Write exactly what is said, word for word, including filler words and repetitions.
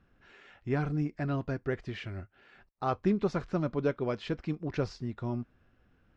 jarný en el pé Practitioner. A týmto sa chceme poďakovať všetkým účastníkom